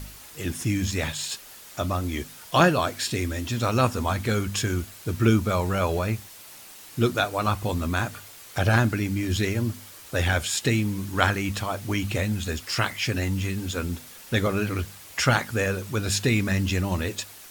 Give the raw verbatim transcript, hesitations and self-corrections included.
enthusiasts among you. I like steam engines. I love them. I go to the Bluebell Railway. Look that one up on the map. At Amberley Museum, they have steam rally type weekends. There's traction engines, and they've got a little track there with a steam engine on it.